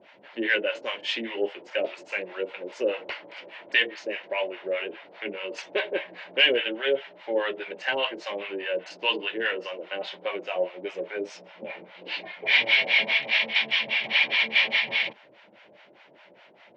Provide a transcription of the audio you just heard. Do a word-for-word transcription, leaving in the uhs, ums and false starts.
You hear that song She-Wolf, it's got the same riff, and it's, uh, Dave Mustaine probably wrote it, who knows. But anyway, the riff for the Metallica song, the uh, Disposable Heroes on the Master of Puppets album, goes like this.